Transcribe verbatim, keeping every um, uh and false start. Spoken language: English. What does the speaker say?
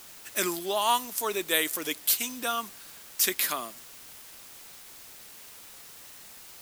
and long for the day for the kingdom to come.